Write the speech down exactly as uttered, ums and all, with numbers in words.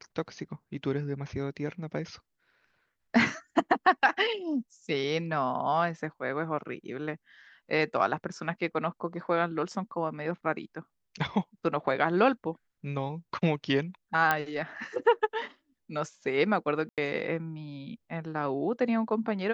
tóxico y tú eres demasiado tierna para eso. Sí, no, ese juego es horrible. Eh, todas las personas que conozco que juegan LOL son como medios raritos. Tú no juegas LOL, po. No, ¿como quién? Ah, ya. No sé, me acuerdo que en mi, en la U tenía un compañero